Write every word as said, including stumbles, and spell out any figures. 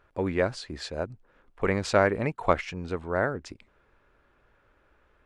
"Oh yes," he said, putting aside any questions of rarity.